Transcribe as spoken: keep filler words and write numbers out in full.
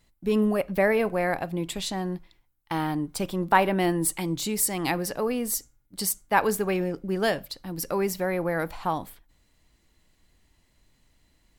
being w- very aware of nutrition and taking vitamins and juicing. I was always just, that was the way we, we lived. I was always very aware of health.